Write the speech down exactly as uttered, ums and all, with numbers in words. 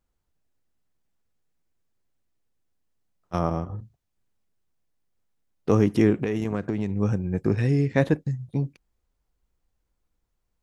Ờ, tôi thì chưa được đi nhưng mà tôi nhìn qua hình thì tôi thấy khá thích.